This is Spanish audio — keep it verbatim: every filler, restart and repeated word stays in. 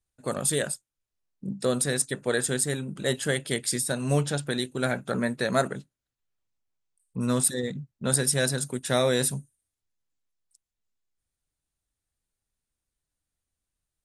conocidas. Entonces, que por eso es el hecho de que existan muchas películas actualmente de Marvel. No sé, no sé si has escuchado eso.